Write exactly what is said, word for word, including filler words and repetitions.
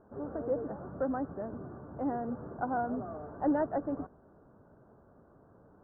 for forgiveness for my sins. And, um, and that, I think, is